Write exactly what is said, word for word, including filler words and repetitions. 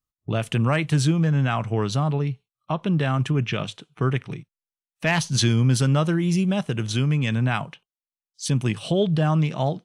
left and right to zoom in and out horizontally, up and down to adjust vertically. Fast zoom is another easy method of zooming in and out. Simply hold down the Alt